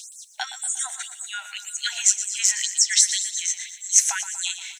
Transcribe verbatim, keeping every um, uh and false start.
Uh, no, you're, he's, he's interesting, he's, he's fine, he,